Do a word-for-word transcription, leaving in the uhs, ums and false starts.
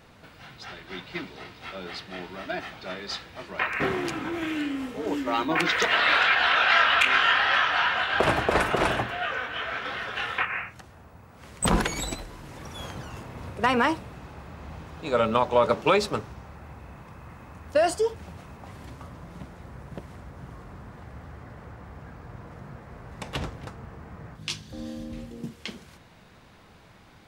as they rekindled those more romantic days of rugby. More drama was... G'day, mate. You got a knock like a policeman. Thirsty?